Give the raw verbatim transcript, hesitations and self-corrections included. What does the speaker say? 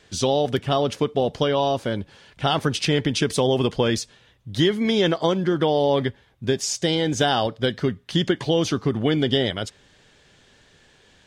Resolve the college football playoff and conference championships all over the place. Give me an underdog that stands out, that could keep it close or could win the game. That's